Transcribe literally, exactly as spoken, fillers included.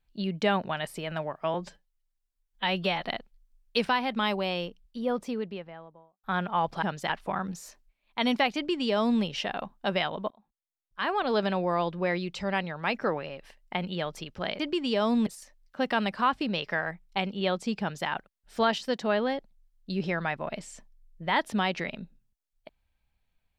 you don't want to see in the world. I get it. If I had my way, E L T would be available on all platforms. And in fact, it'd be the only show available. I want to live in a world where you turn on your microwave and E L T plays. It'd be the only. Click on the coffee maker and E L T comes out. Flush the toilet, you hear my voice. That's my dream.